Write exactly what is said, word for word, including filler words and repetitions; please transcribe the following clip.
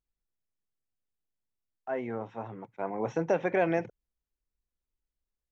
ايوه فاهمك فاهمك، بس انت الفكره ان انت